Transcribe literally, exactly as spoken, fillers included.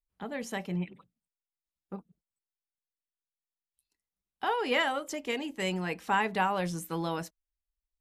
Other secondhand. Oh, oh yeah, they'll take anything. Like five dollars is the lowest